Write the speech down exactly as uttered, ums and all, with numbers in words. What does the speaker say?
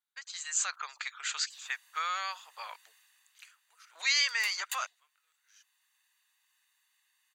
Utiliser ça comme quelque chose qui fait peur, bah bon. Oui, mais il n'y a pas...